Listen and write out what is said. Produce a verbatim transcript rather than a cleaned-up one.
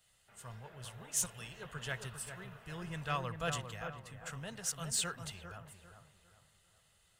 From what was recently a projected three billion dollars budget gap to tremendous uncertainty about